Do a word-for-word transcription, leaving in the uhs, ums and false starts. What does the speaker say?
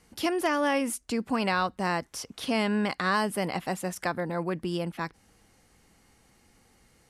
Kim's allies do point out that Kim, as an F S S governor, would be, in fact,